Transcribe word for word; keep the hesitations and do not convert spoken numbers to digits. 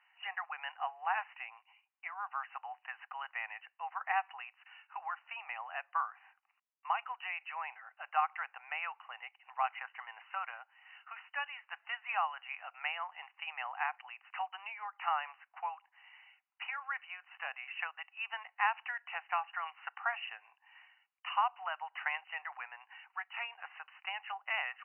gender women a lasting, irreversible physical advantage over athletes who were female at birth. Michael J. Joyner, a doctor at the Mayo Clinic in Rochester, Minnesota, who studies the physiology of male and female athletes, told the New York Times, quote, peer-reviewed studies show that even after testosterone suppression, top-level transgender women retain a substantial edge